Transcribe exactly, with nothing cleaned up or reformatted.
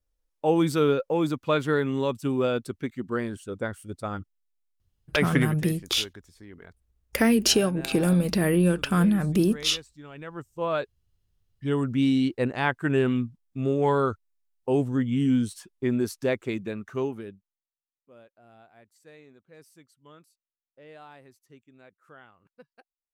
Always a always a pleasure and love to uh, to pick your brains. So thanks for the time. Thanks for the Tana invitation. It's Beach. really good to see you, man. Kaitiom And uh, kilometer Rio for the Tana latest, Beach. greatest, you know, I never thought there would be an acronym more overused in this decade than COVID. But uh, I'd say in the past six months, A I has taken that crown.